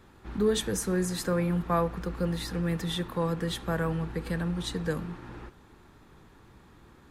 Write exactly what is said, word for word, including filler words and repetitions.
Duas pessoas estão em um palco tocando instrumentos de cordas para uma pequena multidão.